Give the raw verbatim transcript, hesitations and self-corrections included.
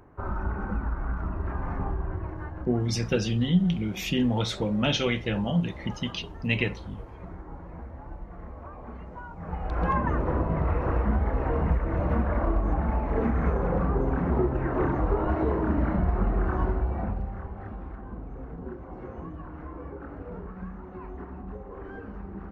Aux États-Unis, le film reçoit majoritairement des critiques négatives.